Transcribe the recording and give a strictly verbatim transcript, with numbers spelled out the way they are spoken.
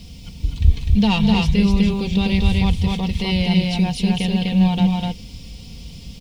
Da, da, este o jucătoare foarte, foarte ambițioasă, chiar dacă nu arată